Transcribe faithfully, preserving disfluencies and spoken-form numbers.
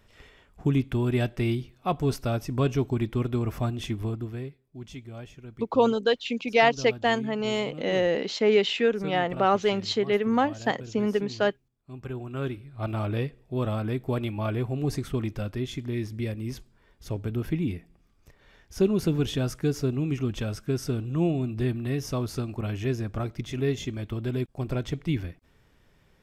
Hulitorii, atei, apostați, bagiocoritori de orfani și văduve, ucigași, răpitori. Bu konuda çünkü gerçekten hani e, şey yaşıyorum yani bazı endişelerim var. Sen, senin de müsaade. Împreunări anale, orale, cu animale, homosexualitate și lesbianism sau pedofilie. Să nu săvârșească, să nu mijlocească, să nu îndemne sau să încurajeze practicile și metodele contraceptive.